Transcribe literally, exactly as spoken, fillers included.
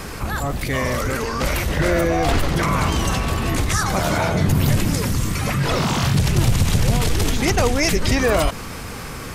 Okay, Find a way to kill her.